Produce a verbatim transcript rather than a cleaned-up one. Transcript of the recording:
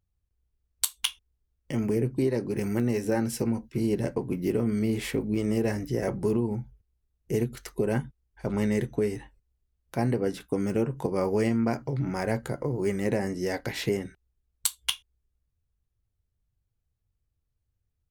Embwa erikwiragura erimu nezaanisa omupiira oguri omu maisho gwiine erangi ya bururu, erikutukura hamwe n'erikwera kandi bagikomire orukoba rw'embwa omu maraka orwine erangi ya kashenda.